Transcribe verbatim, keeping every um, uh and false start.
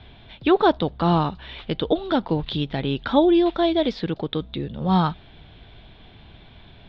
ヨガとか、えっと、音楽を聴いたり香りを嗅いだりすることっていうのは